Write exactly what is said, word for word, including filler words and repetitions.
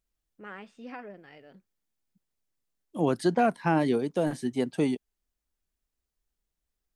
马来西亚人来的。我知道他有一段时间退